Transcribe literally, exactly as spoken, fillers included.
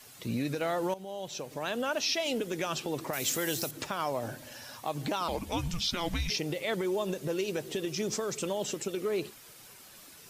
to you that are at Rome also. For I am not ashamed of the gospel of Christ, for it is the power of God unto salvation to every one that believeth, to the Jew first and also to the Greek.